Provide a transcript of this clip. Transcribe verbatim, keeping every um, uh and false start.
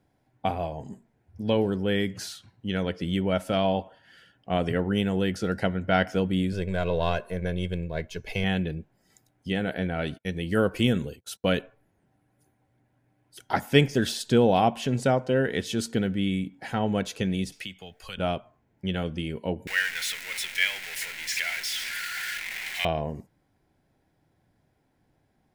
um, lower leagues, you know, like the U F L, uh, the arena leagues that are coming back, they'll be using that a lot. And then even like Japan and, yeah, and uh, in the European leagues. But I think there's still options out there. It's just going to be how much can these people put up, you know, the awareness of what's available for these guys. Um,